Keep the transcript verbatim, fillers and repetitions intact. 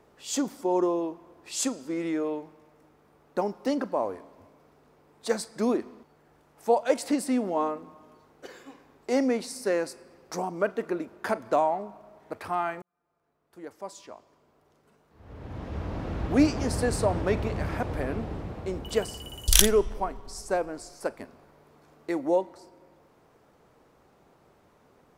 shoot photo, shoot video. Don't think about it. Just do it. For H T C One, image sets dramatically cut down the time to your first shot. We insist on making it happen in just zero point seven seconds. It works